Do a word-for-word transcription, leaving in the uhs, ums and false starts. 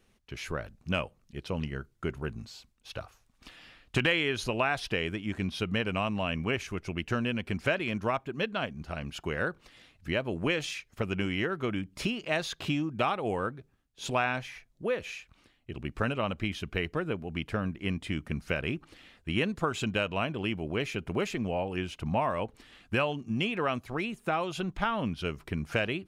to shred. No, it's only your good riddance stuff. Today is the last day that you can submit an online wish, which will be turned into confetti and dropped at midnight in Times Square. If you have a wish for the new year, go to tsq.org slash wish. It'll be printed on a piece of paper that will be turned into confetti. The in-person deadline to leave a wish at the wishing wall is tomorrow. They'll need around three thousand pounds of confetti